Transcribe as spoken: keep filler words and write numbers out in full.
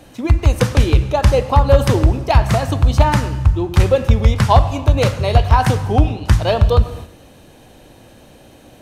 ชีวิตติดสปีดกับเด็ดความเร็วสูงจากแสนสุขวิชั่นดูเคเบิลทีวีพร้อมอินเทอร์เน็ตในราคาสุดคุ้มเริ่มต้น